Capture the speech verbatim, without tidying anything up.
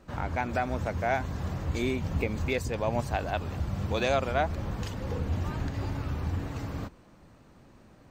Acá andamos acá y que empiece, vamos a darle. Bodega Aurrera.